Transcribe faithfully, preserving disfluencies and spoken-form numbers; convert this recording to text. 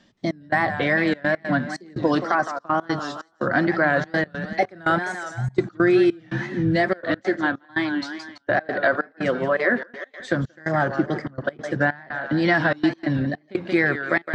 in that area. I went to Holy Cross College for undergraduate economics degree. Never entered my mind that I would ever be a lawyer, so I'm sure a lot of people can relate to that. And you know how you can pick your friends